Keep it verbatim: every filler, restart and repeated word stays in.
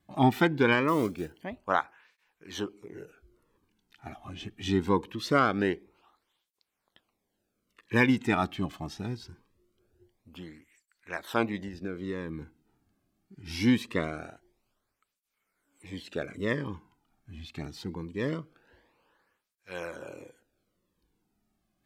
En fait, de la langue. Oui. Voilà. Je, euh, alors, j'évoque tout ça, mais la littérature française, de la fin du dix-neuvième jusqu'à jusqu'à la guerre, jusqu'à la Seconde Guerre, euh,